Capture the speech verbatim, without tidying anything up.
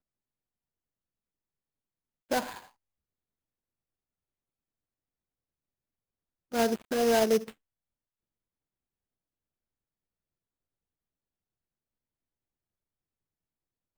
صح. بعد كفاية عليك.